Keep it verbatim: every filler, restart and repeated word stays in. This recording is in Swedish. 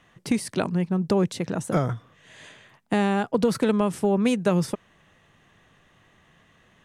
Tyskland. Jag gick någon Deutsche-klassen. Ja. Eh, och då skulle man få middag hos